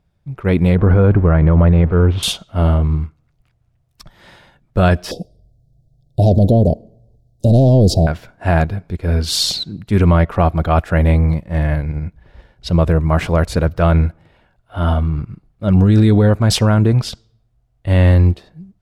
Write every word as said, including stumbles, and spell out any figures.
great neighborhood where I know my neighbors. Um, but I have my guard up. And I always have had, because due to my Krav Maga training and some other martial arts that I've done, um, I'm really aware of my surroundings. And